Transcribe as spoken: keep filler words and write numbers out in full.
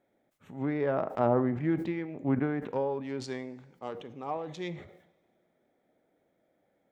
We are a review team. We do it all using our technology.